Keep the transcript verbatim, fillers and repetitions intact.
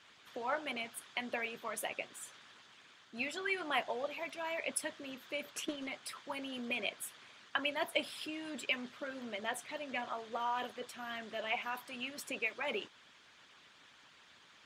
four minutes and thirty-four seconds. Usually with my old hairdryer, it took me fifteen to twenty minutes. I mean, that's a huge improvement. That's cutting down a lot of the time that I have to use to get ready.